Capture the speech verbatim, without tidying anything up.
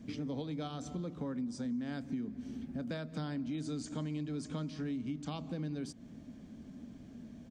Of the Holy Gospel according to Saint Matthew. At that time, Jesus, coming into his country, he taught them in their